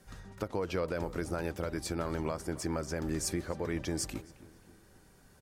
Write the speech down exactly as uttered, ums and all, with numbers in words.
Također odajemo priznanje tradicionalnim vlasnicima zemlje i svih aboriđinskih.